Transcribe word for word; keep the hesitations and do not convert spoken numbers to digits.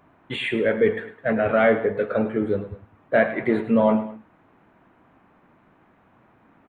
issue a bit and arrived at the conclusion that it is non